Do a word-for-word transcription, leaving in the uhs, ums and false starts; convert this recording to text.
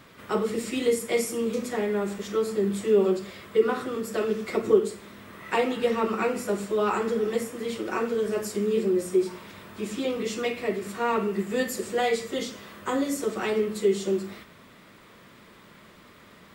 Aber für vieles Essen hinter einer verschlossenen Tür und wir machen uns damit kaputt. Einige haben Angst davor, andere messen sich und andere rationieren es sich. Die vielen Geschmäcker, die Farben, Gewürze, Fleisch, Fisch, alles auf einem Tisch und